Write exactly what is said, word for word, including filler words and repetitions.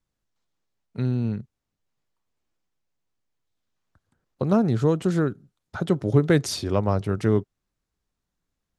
嗯，哦，那你说就是它就不会被骑了吗？就是这个，